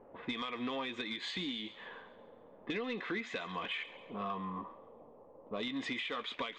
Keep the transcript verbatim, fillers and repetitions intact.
the amount of noise that you see didn't really increase that much. Um, you didn't see sharp spikes